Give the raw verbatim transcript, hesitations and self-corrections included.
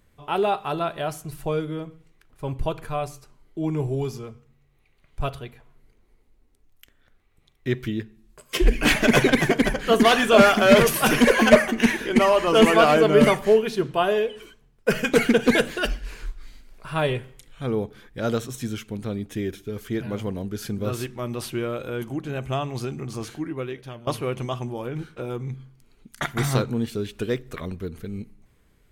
aller, allerersten Folge vom Podcast Ohne Hose. Patrick. Epi. Das war dieser, äh, genau, das, das war, war dieser metaphorische Ball. Hi. Hallo. Ja, das ist diese Spontanität. Da fehlt ja. manchmal noch ein bisschen was. Da sieht man, dass wir äh, gut in der Planung sind und uns das gut überlegt haben, was wir heute machen wollen. Ähm, ich wusste halt nur nicht, dass ich direkt dran bin. Wenn